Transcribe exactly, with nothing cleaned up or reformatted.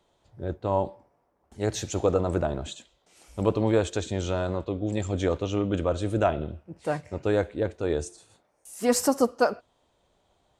to jak to się przekłada na wydajność? No bo to mówiłaś wcześniej, że no to głównie chodzi o to, żeby być bardziej wydajnym. Tak. No to jak, jak to jest? Wiesz co, to, to